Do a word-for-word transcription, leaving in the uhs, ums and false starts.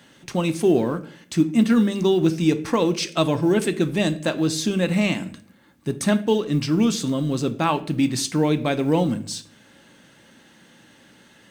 twenty-four, to intermingle with the approach of a horrific event that was soon at hand. The temple in Jerusalem was about to be destroyed by the Romans.